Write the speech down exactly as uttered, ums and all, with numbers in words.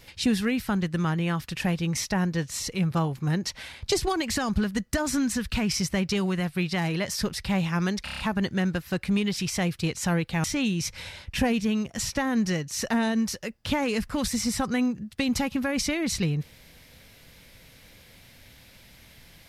She was refunded the money after Trading Standards involvement. Just one example of the dozens of cases they deal with every day. Let's talk to Kay Hammond, Cabinet Member for Community Safety at Surrey County, Trading Standards. And uh, Kay, of course, this is something being taken very seriously.